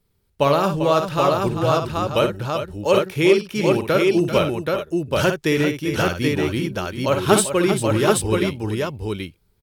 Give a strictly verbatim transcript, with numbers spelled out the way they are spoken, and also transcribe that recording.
پڑا ہوا تھا بوڑھا تھا بڑھا اور کھیل کی موٹر اوپر موٹر اوپر تیرے کی دادی دادی اور ہنس پڑی بڑھیا بڑی بڑھیا بھولی.